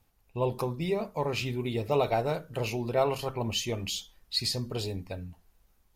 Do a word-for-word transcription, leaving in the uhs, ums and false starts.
L'alcaldia o regidoria delegada resoldrà les reclamacions, si se'n presenten.